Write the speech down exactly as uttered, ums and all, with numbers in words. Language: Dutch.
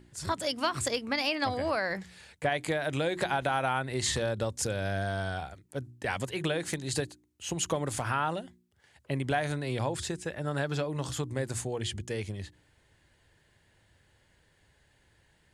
Schat, ik wacht. Ik ben een en al okay. hoor. Kijk, uh, het leuke daaraan is uh, dat... Uh, het, ja, wat ik leuk vind is dat soms komen er verhalen... en die blijven dan in je hoofd zitten... en dan hebben ze ook nog een soort metaforische betekenis.